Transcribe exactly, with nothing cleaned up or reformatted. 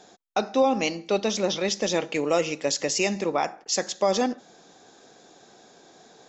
Actualment totes les restes arqueològiques que s'hi han trobat s'exposen